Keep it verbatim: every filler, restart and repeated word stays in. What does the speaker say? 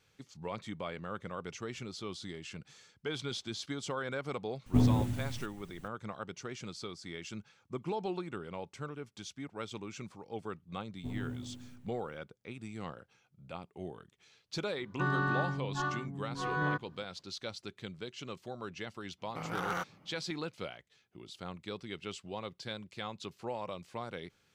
Brought to you by American Arbitration Association. Business disputes are inevitable. Resolve faster with the American Arbitration Association, the global leader in alternative dispute resolution for over ninety years. More at A D R dot org. Today, Bloomberg Law host June Grasso and Michael Best discussed the conviction of former Jefferies bond trader Jesse Litvak, who was found guilty of just one of ten counts of fraud on Friday.